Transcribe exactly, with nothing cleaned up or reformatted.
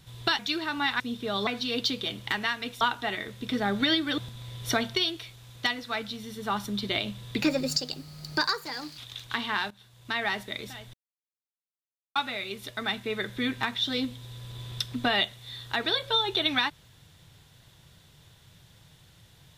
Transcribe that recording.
But I do have my I Me Feel I G A chicken, and that makes it a lot better because I really, really... So I think that is why Jesus is awesome today. Because of this chicken. But also, I have my raspberries. Strawberries are my favorite fruit, actually. But I really feel like getting raspberries.